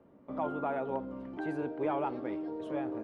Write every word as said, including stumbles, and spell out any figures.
告诉大家说，其实不要浪费，虽然很